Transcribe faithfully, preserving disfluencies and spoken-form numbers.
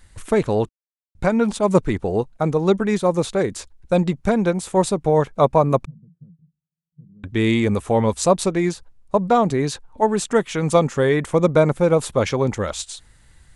fatal, dependence of the people and the liberties of the states, than dependence for support upon the it be in the form of subsidies, of bounties, or restrictions on trade for the benefit of special interests.